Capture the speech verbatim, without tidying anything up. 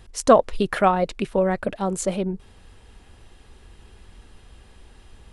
"Stop," he cried before I could answer him.